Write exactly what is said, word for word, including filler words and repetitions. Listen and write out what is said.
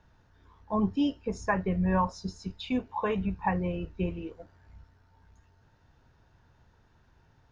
On dit que sa demeure se situe près du palais d'Hélion.